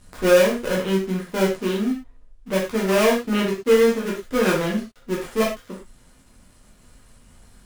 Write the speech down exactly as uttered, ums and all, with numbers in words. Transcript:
says in eighteen fourteen Doctor Wells made a series of experiments with flux of